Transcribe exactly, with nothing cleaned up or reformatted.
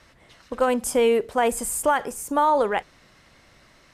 We're going to place a slightly smaller rectangle